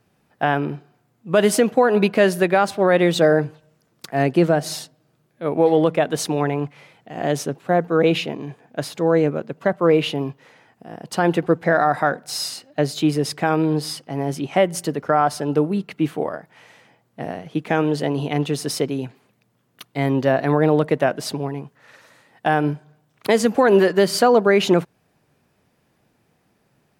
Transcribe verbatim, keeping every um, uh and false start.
Um, but it's important because the gospel writers are uh, give us what we'll look at this morning as a preparation, a story about the preparation, uh, time to prepare our hearts as Jesus comes and as he heads to the cross, and the week before uh, he comes and he enters the city, and uh, and we're going to look at that this morning. Um, it's important that the celebration of